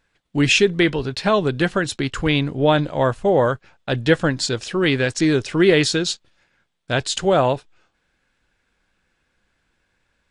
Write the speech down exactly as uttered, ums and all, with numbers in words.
we should be able to tell the difference between one or four, a difference of three. That's either three aces, that's twelve,